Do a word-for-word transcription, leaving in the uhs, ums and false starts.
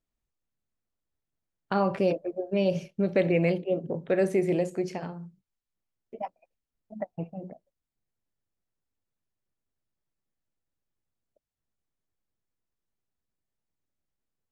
Ah, ok, entonces me, me perdí en el tiempo, pero sí, sí lo he escuchado.